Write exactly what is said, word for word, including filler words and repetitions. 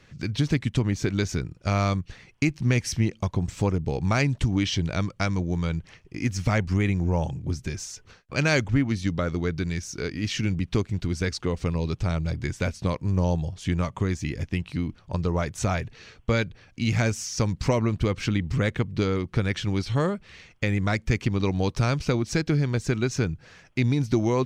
just like you told me, you said, listen, um, it makes me uncomfortable. My intuition, I'm I'm a woman, it's vibrating wrong with this. And I agree with you, by the way, Denise. Uh, he shouldn't be talking to his ex-girlfriend all the time like this. That's not normal. So you're not crazy. I think you're on the right side. But he has some problem to actually break up the connection with her, and it might take him a little more time. So I would say to him, I said, listen, it means the world